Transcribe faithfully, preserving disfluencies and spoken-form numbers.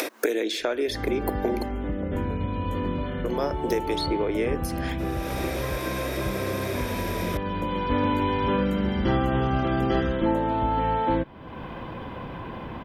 Per això li escric un forma de pessigolleig